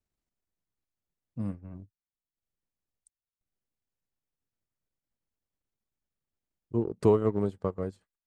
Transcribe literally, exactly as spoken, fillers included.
Uhum. Tu, tu ouve algumas de pagode?